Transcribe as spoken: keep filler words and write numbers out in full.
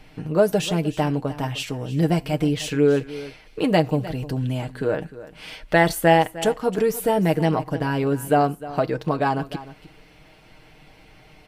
Gazdasági támogatásról, növekedésről, minden konkrétum nélkül. Persze, csak ha Brüsszel meg nem akadályozza, hagyott magának ki.